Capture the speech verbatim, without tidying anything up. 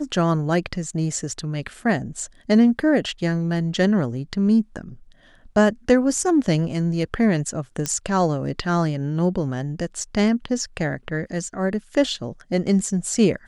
John liked his nieces to make friends and encouraged young men generally to meet them. But there was something in the appearance of this callow Italian nobleman that stamped his character as artificial and insincere.